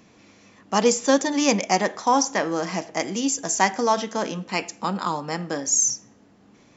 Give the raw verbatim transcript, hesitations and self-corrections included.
but it's certainly an added cost that will have at least a psychological impact on our members